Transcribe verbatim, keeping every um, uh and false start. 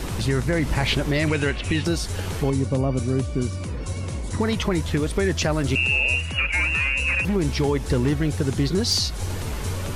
You're a very passionate man, whether it's business or your beloved Roosters. twenty twenty-two, it's been a challenging. Have you enjoyed delivering for the business?